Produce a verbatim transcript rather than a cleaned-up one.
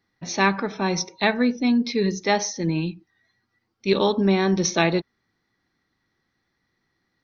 sacrificed everything to his destiny, the old man decided